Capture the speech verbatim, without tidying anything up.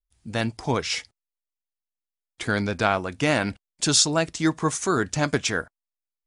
then push. Turn the dial again to select your preferred temperature.